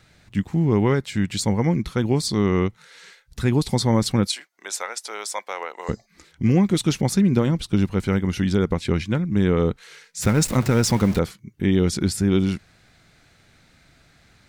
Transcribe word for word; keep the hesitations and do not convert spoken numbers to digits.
Du coup, euh, ouais, tu, tu sens vraiment une très grosse, euh, très grosse transformation là-dessus. Mais ça reste euh, sympa, ouais, ouais, ouais. Moins que ce que je pensais, mine de rien, parce que j'ai préféré, comme je te disais, la partie originale, mais euh, ça reste intéressant comme taf. Et euh, c'est, c'est, je...